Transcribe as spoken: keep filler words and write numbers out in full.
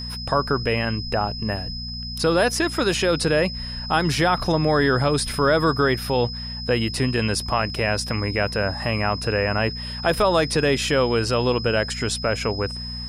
parker band dot net. So that's it for the show today. I'm Jacques Lamour, your host, forever grateful that you tuned in this podcast and we got to hang out today. And I, I felt like today's show was a little bit extra special with